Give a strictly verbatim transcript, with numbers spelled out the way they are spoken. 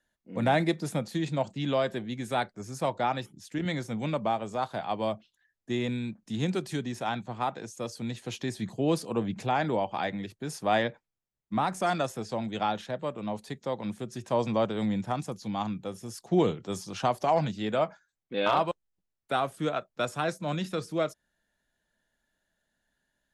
Mhm. Und dann gibt es natürlich noch die Leute, wie gesagt, das ist auch gar nicht, Streaming ist eine wunderbare Sache, aber den, die Hintertür, die es einfach hat, ist, dass du nicht verstehst, wie groß oder wie klein du auch eigentlich bist, weil mag sein, dass der Song viral scheppert und auf TikTok und vierzigtausend Leute irgendwie einen Tanz dazu machen, das ist cool, das schafft auch nicht jeder, ja. aber dafür, das heißt noch nicht, dass du als